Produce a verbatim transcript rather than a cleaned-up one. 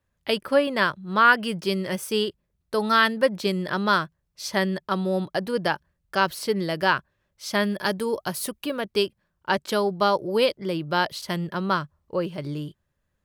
ꯑꯩꯈꯣꯏꯅ ꯃꯥꯒꯤ ꯖꯤꯟ ꯑꯁꯤ ꯇꯣꯉꯥꯟꯕ ꯖꯤꯟ ꯑꯃ ꯁꯟ ꯑꯃꯣꯝ ꯑꯗꯨꯗ ꯀꯥꯞꯁꯤꯜꯂꯒ ꯁꯟ ꯑꯗꯨ ꯑꯁꯨꯛꯀꯤ ꯃꯇꯤꯛ ꯑꯆꯧꯕ ꯋꯦꯠ ꯂꯩꯕ ꯁꯟ ꯑꯃ ꯑꯣꯏꯍꯜꯂꯤ꯫